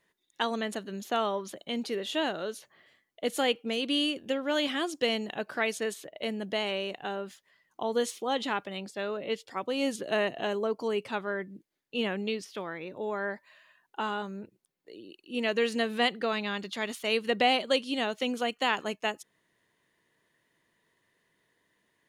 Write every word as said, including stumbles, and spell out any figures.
elements of themselves into the shows, it's like maybe there really has been a crisis in the Bay of all this sludge happening. So it probably is a, a locally covered, you know, news story, or, um, you know, there's an event going on to try to save the Bay, like, you know, things like that. Like that's